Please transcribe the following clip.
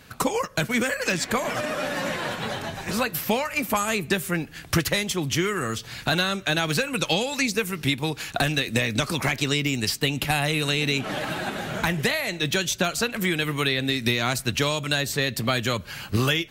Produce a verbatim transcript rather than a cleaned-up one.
Court? Have we been to this court? There's like forty-five different potential jurors, and I'm and I was in with all these different people, and the, the knuckle cracky lady and the stink eye lady. And then the judge starts interviewing everybody, and they, they ask the job, and I said to my job, late